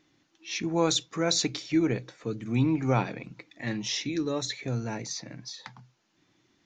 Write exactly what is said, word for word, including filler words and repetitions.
She was prosecuted for drink driving and she lost her licence.